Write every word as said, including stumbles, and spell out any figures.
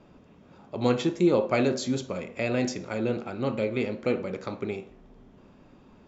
A majority of pilots used by airlines in Ireland are not directly employed by the company